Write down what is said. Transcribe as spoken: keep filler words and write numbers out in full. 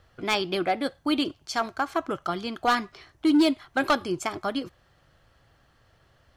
này đều đã được quy định trong các pháp luật có liên quan. Tuy nhiên, vẫn còn tình trạng có địa